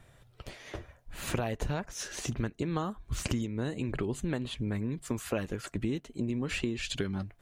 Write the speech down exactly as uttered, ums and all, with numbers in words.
Freitags sieht man immer Muslime in großen Menschenmengen zum Freitagsgebet in die Moschee strömen.